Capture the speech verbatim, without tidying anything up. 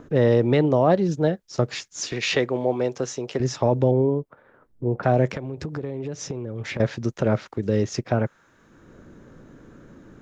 é, menores, né? Só que che- chega um momento assim que eles roubam um, um cara que é muito grande assim, né? Um chefe do tráfico. E daí esse cara